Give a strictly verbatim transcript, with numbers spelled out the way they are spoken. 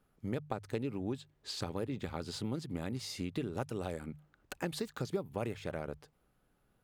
مےٚ پتہٕ کنۍ روٗزۍ سوارِ جہازس منٛز میانہِ سیٹہِ لتہٕ لایان تہٕ امہ سۭتۍ کھژ مےٚ واریاہ شرارت۔